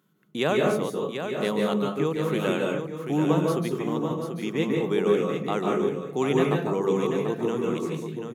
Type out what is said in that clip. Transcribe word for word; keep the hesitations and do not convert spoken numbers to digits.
ইয়াৰ পিছত তেওঁ নাটকীয় থ্ৰিলাৰ কুৰবান ছবিখনত বিবেক ওবেৰয় আৰু কৰিনা কাপুৰৰ দৰে অভিনয় কৰিছিল।